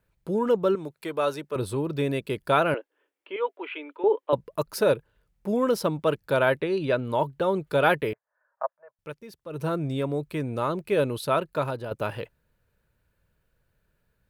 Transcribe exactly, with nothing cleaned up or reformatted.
पूर्ण बल मुक्केबाजी पर जोर देने के कारण, कीयोकुशिन को अब अक्सर पूर्ण संपर्क कराटे या नॉकडाउन कराटे, अपने प्रतिस्पर्धा नियमों के नाम के अनुसार कहा जाता है।